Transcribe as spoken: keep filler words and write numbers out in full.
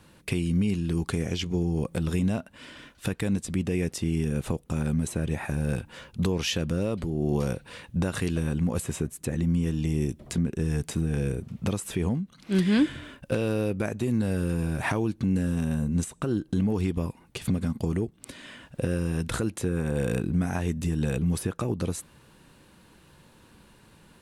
كيميل وكيعجبه الغناء. فكانت بدايتي فوق مسارح دور الشباب وداخل المؤسسات التعليمية اللي درست فيهم. آه بعدين حاولت نسقل الموهبة كيف ما كنقولوا. آه دخلت المعاهد ديال الموسيقى ودرست